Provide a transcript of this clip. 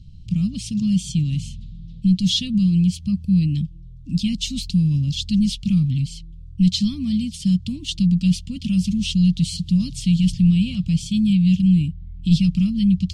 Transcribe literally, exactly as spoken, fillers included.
Право согласилась. На душе было неспокойно. Я чувствовала, что не справлюсь. Начала молиться о том, чтобы Господь разрушил эту ситуацию, если мои опасения верны, и я правда не подхожу